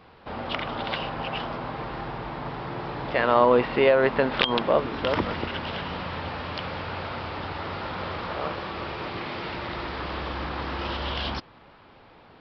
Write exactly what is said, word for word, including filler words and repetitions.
Can't always see everything from above the surface.